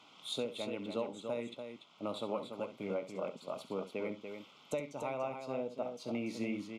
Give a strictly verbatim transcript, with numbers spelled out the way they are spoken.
search engine results page, and also what your click-through rate's like, so that's worth doing. Data highlighter, that's an easy